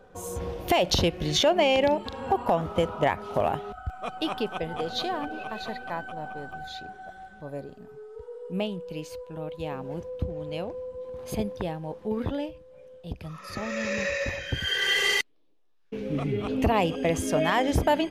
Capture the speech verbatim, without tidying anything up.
Fece prisioneiro o conte Dracula e que per dieci anni ha cercato la via d'uscita, poverino. Mentre esploriamo il tunnel, sentiamo urle e canzoni macabre. Tra i personaggi spaventosi